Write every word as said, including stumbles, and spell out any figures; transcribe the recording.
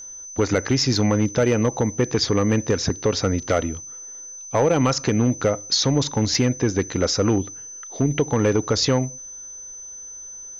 pues la crisis humanitaria no compete solamente al sector sanitario. Ahora más que nunca somos conscientes de que la salud, junto con la educación,